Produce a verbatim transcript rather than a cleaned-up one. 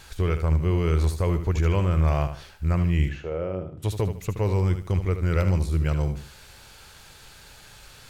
które tam były, zostały podzielone na, na mniejsze. Został przeprowadzony kompletny remont z wymianą